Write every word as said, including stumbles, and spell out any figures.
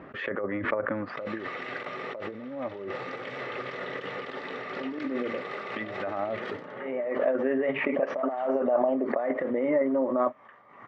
chega alguém e fala que não sabe fazer nenhum arroz. Exato. E às vezes a gente fica só na asa da mãe e do pai também, aí não, não